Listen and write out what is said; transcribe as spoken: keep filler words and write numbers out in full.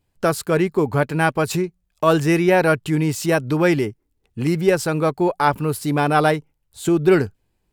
तस्करीको घटनापछि Algeria र Tunisia दुवैले लिबियासँगको आफ्नो सिमानालाई सुदृढ